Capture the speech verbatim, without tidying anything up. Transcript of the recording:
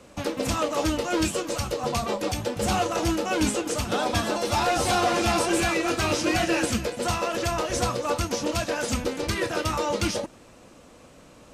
Çardağında üzüm saklamaram. Çardağında üzüm saklamaram. Çardağında yüreğini taşıya gelsin. Çardağını sakladım şuna gelsin. Bir dənə aldı.